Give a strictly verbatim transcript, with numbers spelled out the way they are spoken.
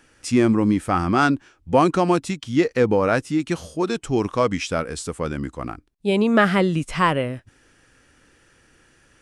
تی ام رو میفهمن، بانکاماتیک یه عبارتیه که خود ترکا بیشتر استفاده میکنن. یعنی محلی تره.